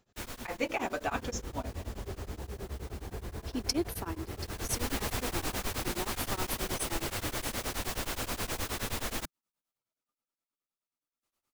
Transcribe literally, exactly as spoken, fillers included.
I think I have a doctor's appointment. He did find it soon after that, and not far from the Santa Cruz.